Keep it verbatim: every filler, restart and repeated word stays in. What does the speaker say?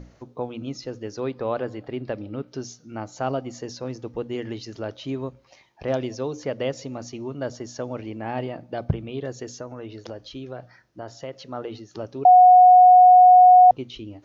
com início às dezoito horas e trinta minutos, na Sala de Sessões do Poder Legislativo, realizou-se a décima segunda sessão ordinária da primeira sessão legislativa da sétima legislatura que tinha.